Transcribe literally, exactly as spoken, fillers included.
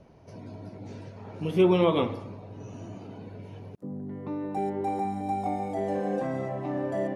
Mu sai wani wakan.